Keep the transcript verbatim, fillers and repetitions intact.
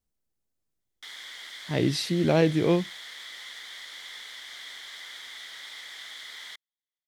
هيشيل عادي اه.